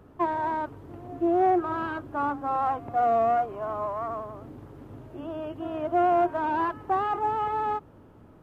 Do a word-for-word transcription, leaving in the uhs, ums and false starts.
힘없어서요 이 길을 갔다라